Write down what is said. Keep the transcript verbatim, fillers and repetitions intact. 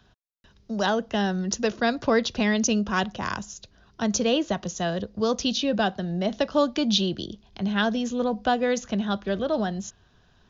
Welcome to the Front Porch Parenting Podcast. On today's episode, we'll teach you about the mythical Gajeebie and how these little buggers can help your little ones